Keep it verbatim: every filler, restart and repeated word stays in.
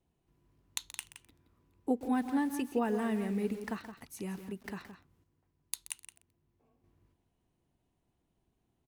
Òkun Atlantic wà láàrin Amẹ́ríkà àti Áfíríkà.